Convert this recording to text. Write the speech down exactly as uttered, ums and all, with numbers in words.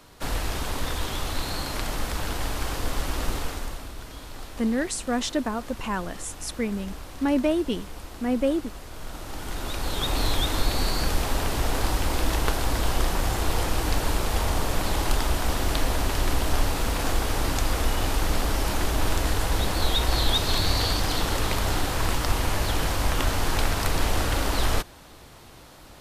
The nurse rushed about the palace, screaming, "My baby! My baby!"